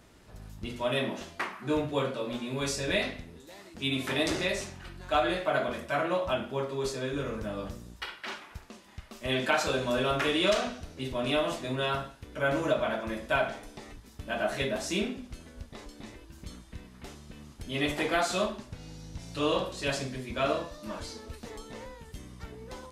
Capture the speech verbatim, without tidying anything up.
Disponemos de un puerto mini U S B y diferentes cables para conectarlo al puerto U S B del ordenador. En el caso del modelo anterior, disponíamos de una ranura para conectar la tarjeta SIM, y en este caso todo se ha simplificado más.